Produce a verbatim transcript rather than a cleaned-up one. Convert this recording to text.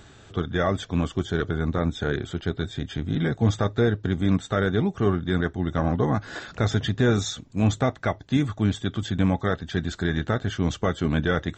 de alți cunoscuți reprezentanți ai societății civile, constatări privind starea de lucruri din Republica Moldova, ca să citez: un stat captiv cu instituții democratice discreditate și un spațiu mediatic